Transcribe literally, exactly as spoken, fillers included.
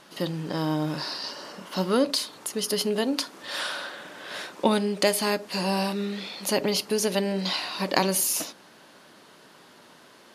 Ich bin äh, verwirrt, ziemlich durch den Wind. Und deshalb ähm, seid mir nicht böse, wenn heute alles